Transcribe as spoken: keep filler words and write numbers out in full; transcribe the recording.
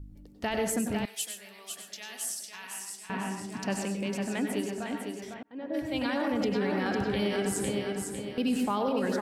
That is something I'm sure they will adjust as, as testing phase commences. Another thing I wanted to bring up is, is maybe followers